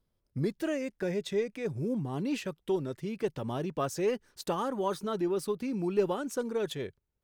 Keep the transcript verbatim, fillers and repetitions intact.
મિત્ર એક કહે છે કે, હું માની શકતો નથી કે તમારી પાસે સ્ટાર વોર્સના દિવસોથી મૂલ્યવાન સંગ્રહ છે.